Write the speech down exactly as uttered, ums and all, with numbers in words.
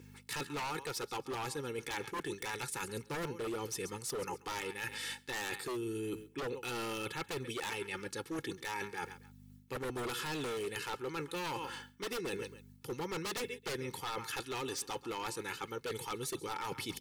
คัทลอสกับสต็อปลอสมันเป็นการพูดถึงการรักษาเงินต้นโดยยอมเสียบางส่วนออกไปนะแต่คือลงเอ่อถ้าเป็น วี ไอ เนี่ยมันจะพูดถึงการแบบประเมินมูลค่าเลยนะครับแล้วมันก็ไม่ได้เหมือนผมว่ามันไม่ได้เป็นความคัทลอสหรือสต็อปลอสนะครับมันเป็นความรู้สึกว่าเอาผิด